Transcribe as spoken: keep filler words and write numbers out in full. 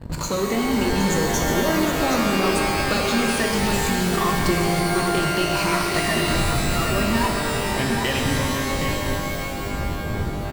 clothing, maybe he's a very formal, but he's said to be seen often with a big hat that kind of like